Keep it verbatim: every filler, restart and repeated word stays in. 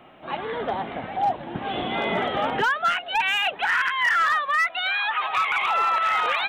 I didn't know that. Go, Marky! Go! Marky!